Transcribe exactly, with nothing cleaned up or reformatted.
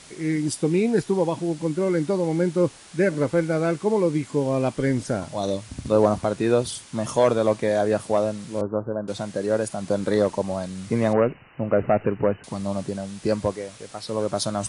Istomin estuvo bajo control en todo momento de Rafael Nadal, como lo dijo a la prensa. Jugado dos buenos partidos, mejor de lo que había jugado en los dos eventos anteriores, tanto en Río como en Indian Wells. Nunca es fácil, pues, cuando uno tiene un tiempo que, que pasó lo que pasó en Australia.